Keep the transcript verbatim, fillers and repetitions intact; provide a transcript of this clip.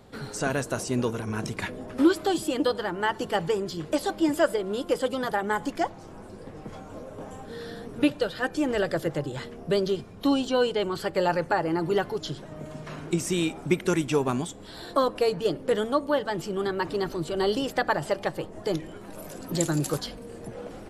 Sara está siendo dramática. No estoy siendo dramática, Benji. ¿Eso piensas de mí, que soy una dramática? Víctor, atiende la cafetería. Benji, tú y yo iremos a que la reparen a Willacoochee. ¿Y si Víctor y yo vamos? Ok, bien, pero no vuelvan sin una máquina funcional lista para hacer café. Ten, lleva mi coche.